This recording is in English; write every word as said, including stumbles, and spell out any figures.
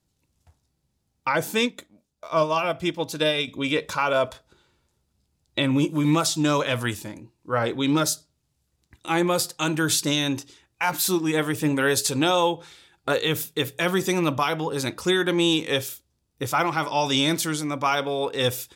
I think a lot of people today, we get caught up and we, we must know everything, right? We must, I must understand absolutely everything there is to know. Uh, if, if everything in the Bible isn't clear to me, if, if I don't have all the answers in the Bible, if